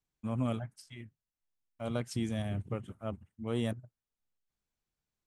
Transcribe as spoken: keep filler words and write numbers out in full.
दोनों अलग चीज अलग चीजें हैं, पर अब वही है ना।